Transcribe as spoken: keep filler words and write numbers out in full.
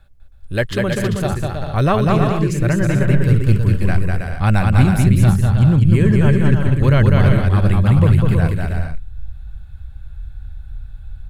லட்சுமண் சின்ஹா அலாவுதீனை சரணடைய கருத்தில் கொள்கிறார். ஆனால் பீம் சின்ஹா இன்னும் ஏழு நாடுகளுக்கு போராடுமாறு அவரை நம்ப வைக்கிறார்.